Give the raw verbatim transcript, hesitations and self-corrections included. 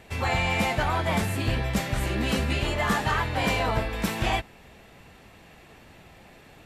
Puedo decir, si mi vida va peor.